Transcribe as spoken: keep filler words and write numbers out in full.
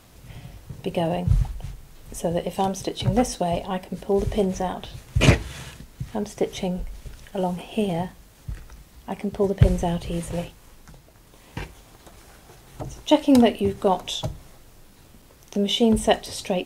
be going, so that if I'm stitching this way I can pull the pins out. If I'm stitching along here I can pull the pins out easily. So checking that you've got the machine set to straight